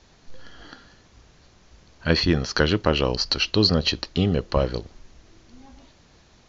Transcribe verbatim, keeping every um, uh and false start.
афина скажи пожалуйста что значит имя павел